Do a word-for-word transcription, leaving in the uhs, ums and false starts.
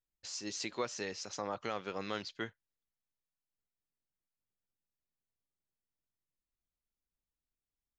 C'est c'est quoi, c'est, ça ressemble à quoi l'environnement un petit peu?